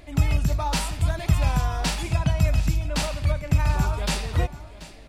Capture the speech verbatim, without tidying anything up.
And used about six hundred times. We got A M G in the motherfucking house.